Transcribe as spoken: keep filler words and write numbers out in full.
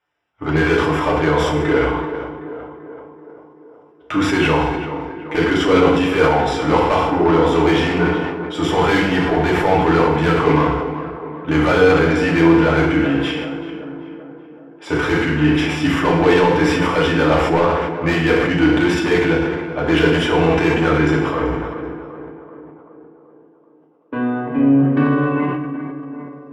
venait d'être frappé en son cœur. Tous ces gens, quelles que soient leurs différences, leurs parcours ou leurs origines, se sont réunis pour défendre leur bien commun, les valeurs et les idéaux de la République. Cette République, si flamboyante et si fragile à la fois, née il y a plus de deux siècles, a déjà dû surmonter bien des épreuves.